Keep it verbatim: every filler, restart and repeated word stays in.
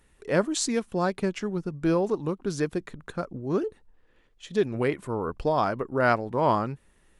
Ever see a flycatcher with a bill that looked as if it could cut wood? She didn't wait for a reply, but rattled on.